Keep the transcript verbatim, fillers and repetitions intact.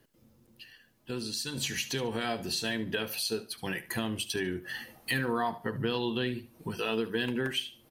Does the sensor still have the same deficits when it comes to interoperability with other vendors?